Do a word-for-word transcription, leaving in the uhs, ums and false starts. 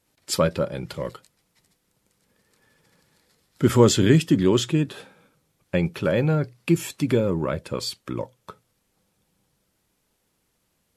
Zweiter Eintrag. Bevor es richtig losgeht, ein kleiner, giftiger Writers Block.